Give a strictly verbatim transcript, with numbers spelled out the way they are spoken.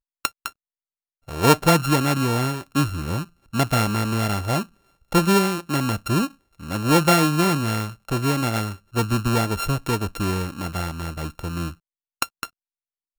Gũkwanjia na riũa ihiũ mathaa ma mĩaraho kũgĩe na matu, naguo thaa inyanya kũgĩe na gũthithia gũcoke gũkiure mathaa ma thaa ikũmi.